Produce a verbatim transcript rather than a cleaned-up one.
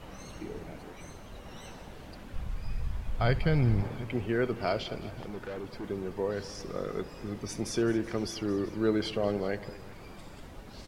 the organization. I can I can hear the passion and the gratitude in your voice. Uh, the, the sincerity comes through really strong, Mike.